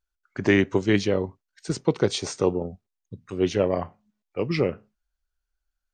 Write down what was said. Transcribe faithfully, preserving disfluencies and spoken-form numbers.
Gdy jej powiedział: „Chcę spotkać się z tobą”, odpowiedziała: „Dobrze”.